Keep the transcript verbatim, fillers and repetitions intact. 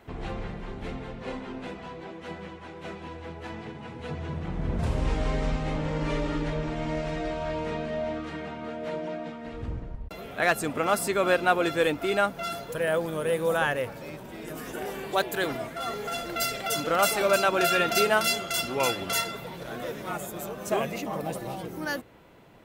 Ragazzi, un pronostico per Napoli-Fiorentina? tre a uno regolare. quattro a uno. Un pronostico per Napoli-Fiorentina? due a uno. uno a